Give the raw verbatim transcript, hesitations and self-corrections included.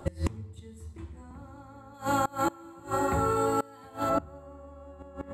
You've just begun.